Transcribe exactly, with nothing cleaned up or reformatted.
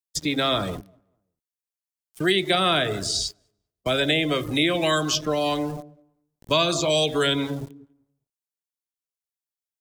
sixty-nine. Three guys by the name of Neil Armstrong, Buzz Aldrin,